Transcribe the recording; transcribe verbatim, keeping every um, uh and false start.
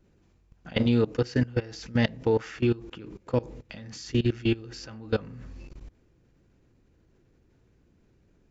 I knew a person who has met both Phey Yew Kok and Se Ve Shanmugam